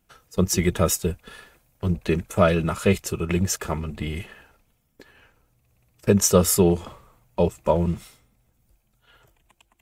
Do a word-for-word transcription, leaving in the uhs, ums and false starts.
sonstige Taste. Und den Pfeil nach rechts oder links kann man die Fenster so aufbauen.